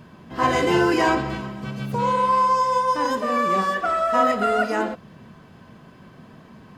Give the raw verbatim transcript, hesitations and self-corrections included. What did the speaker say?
Hallelujah. Hallelujah. Hallelujah.